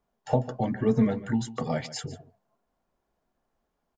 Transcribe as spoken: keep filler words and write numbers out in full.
Pop- und Rhythm-and-Blues-Bereich zu.